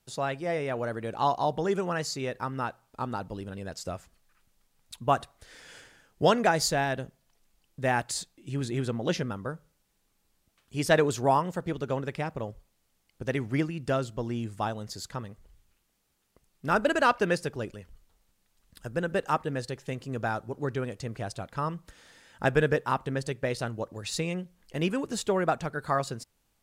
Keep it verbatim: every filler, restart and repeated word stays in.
Just like, yeah, yeah, yeah, whatever, dude. I'll, I'll believe it when I see it. I'm not, I'm not believing any of that stuff. But one guy said that he was, he was a militia member. He said it was wrong for people to go into the Capitol, but that he really does believe violence is coming. Now, I've been a bit optimistic lately. I've been a bit optimistic thinking about what we're doing at timcast dot com. I've been a bit optimistic based on what we're seeing. And even with the story about Tucker Carlson,